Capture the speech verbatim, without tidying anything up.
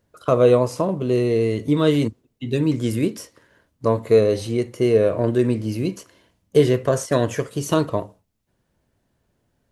travailler ensemble et imagine, depuis deux mille dix-huit, donc euh, j'y étais euh, en deux mille dix-huit et j'ai passé en Turquie cinq ans.